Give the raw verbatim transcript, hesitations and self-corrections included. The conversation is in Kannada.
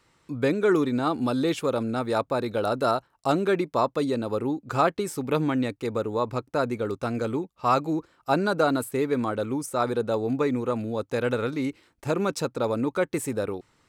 ಬೆಂಗಳೂರಿನ ಮಲ್ಲೇಶ್ವರಂನ ವ್ಯಾಪಾರಿಗಳಾದ ಅಂಗಡಿ ಪಾಪಯ್ಯನವರು ಘಾಟಿ ಸುಬ್ರಹ್ಮಣ್ಯಕ್ಕೆ ಬರುವ ಭಕ್ತಾದಿಗಳು ತಂಗಲು ಹಾಗೂ ಅನ್ನದಾನ ಸೇವೆ ಮಾಡಲು ಸಾವಿರದ ಒಂಬೈನೂರ ಮೂವತ್ತೆರಡರಲ್ಲಿ ಧರ್ಮಛತ್ರವನ್ನು ಕಟ್ಟಿಸಿದರು.